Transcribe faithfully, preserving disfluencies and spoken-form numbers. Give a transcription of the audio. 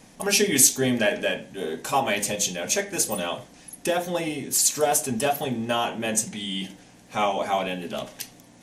I'm going to show you a scream that, that uh, caught my attention. Now check this one out. Definitely stressed and definitely not meant to be how, how it ended up.